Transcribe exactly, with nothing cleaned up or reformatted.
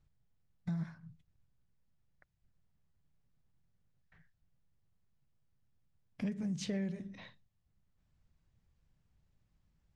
Ah, es tan chévere.